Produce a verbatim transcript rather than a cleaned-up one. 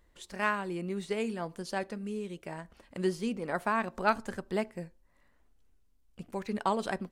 Australië, Nieuw-Zeeland en Zuid-Amerika. En we zien en ervaren prachtige plekken. Ik word in alles uit mijn